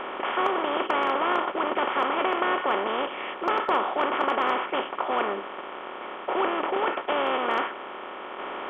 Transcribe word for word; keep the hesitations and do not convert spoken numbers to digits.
เท่านี้แปลว่าคุณจะทำให้ได้มากกว่านี้มากกว่าคนธรรมดาสิบคนคุณพูดเองนะ